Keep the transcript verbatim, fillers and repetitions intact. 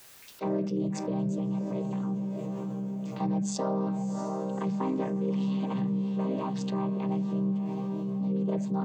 currently experiencing it right now. And it's so, I find that really very abstract, and I think maybe that's not